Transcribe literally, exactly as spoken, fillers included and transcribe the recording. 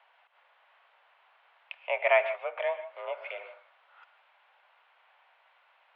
Играть в игры не фильм.